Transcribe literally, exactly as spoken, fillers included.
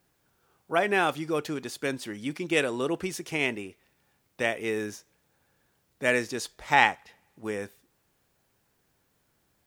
Right now, if you go to a dispensary, you can get a little piece of candy that is that is just packed with